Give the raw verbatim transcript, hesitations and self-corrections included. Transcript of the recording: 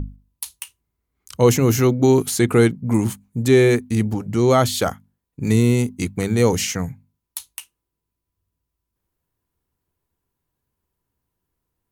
Ọ̀ṣun Òṣogbo Sacred Grove jẹ́ ibùdó àṣà ní ìpínlẹ̀ Ọ̀ṣun.